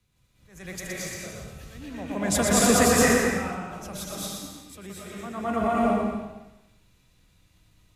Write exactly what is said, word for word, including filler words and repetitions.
Comenzó a hacer solito, mano a mano, mano.